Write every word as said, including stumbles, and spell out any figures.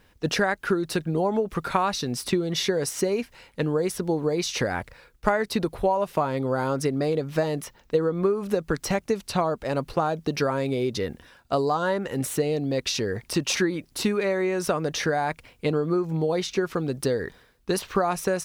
The track crew took normal precautions to ensure a safe and raceable racetrack. Prior to the qualifying rounds and main event, they removed the protective tarp and applied the drying agent, a lime and sand mixture, to treat two areas on the track and remove moisture from the dirt. This process